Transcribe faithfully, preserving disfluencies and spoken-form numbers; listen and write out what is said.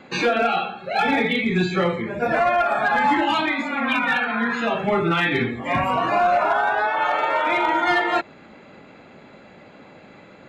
Shut up. I'm going to give you this trophy. Because you obviously need that on yourself more than I do.